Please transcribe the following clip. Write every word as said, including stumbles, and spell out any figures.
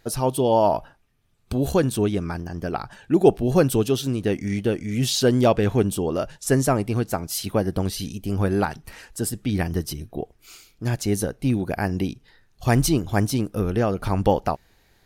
操作哦，不混浊也蛮难的啦。如果不混浊，就是你的鱼的鱼身要被混浊了，身上一定会长奇怪的东西，一定会烂，这是必然的结果。那接着第五个案例，环境环境饵料的 combo 到